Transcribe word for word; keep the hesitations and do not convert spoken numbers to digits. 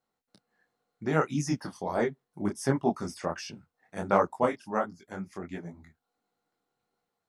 They are easy to fly, with simple construction, and are quite rugged and forgiving.